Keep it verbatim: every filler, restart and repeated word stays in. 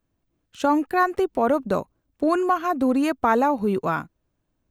ᱥᱚᱝᱠᱨᱟᱱᱛᱤ ᱯᱚᱨᱚᱵᱽ ᱫᱚ ᱯᱩᱱ ᱢᱟᱦᱟ ᱫᱷᱩᱨᱤᱭᱟᱹ ᱯᱟᱞᱟᱣ ᱦᱩᱭᱩᱜᱼᱟ ᱾